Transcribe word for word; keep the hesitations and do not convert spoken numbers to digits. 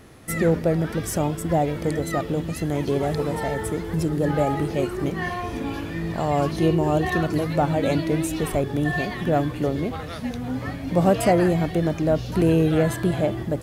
इसके ऊपर मतलब सॉन्ग्स गा रहे थे, जैसे आप लोगों को सुनाई दे रहा होगा शायद से, जिंगल बेल भी है इसमें। और ये मॉल के मतलब बाहर एंट्रेंस के साइड में ही है, ग्राउंड फ्लोर में। बहुत सारे यहाँ पे मतलब प्ले एरियाज भी है।